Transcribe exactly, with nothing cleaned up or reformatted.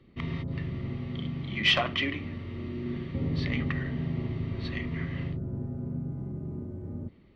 You shot Judy? Saved her. Saved her.